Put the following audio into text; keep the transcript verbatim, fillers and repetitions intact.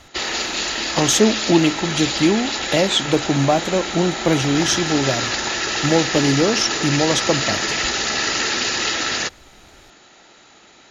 El seu únic objectiu és de combatre un prejudici vulgar, molt perillós i molt escampat.